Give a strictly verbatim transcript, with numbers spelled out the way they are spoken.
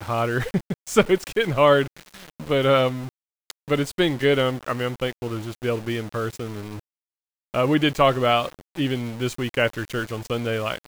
hotter, so it's getting hard. But um, but it's been good. I'm, I mean, I'm thankful to just be able to be in person. And uh, we did talk about even this week after church on Sunday, like